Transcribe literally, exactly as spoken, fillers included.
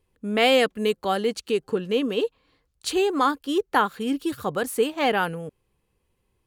میں اپنے کالج کے کھلنے میں چھ ماہ کی تاخیر کی خبر سے حیران ہوں۔